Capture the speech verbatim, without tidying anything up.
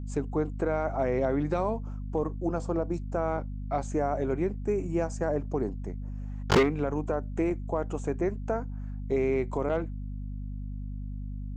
se encuentra eh, habilitado por una sola pista hacia el oriente y hacia el poniente. En la ruta T cuatrocientos setenta, eh, Corral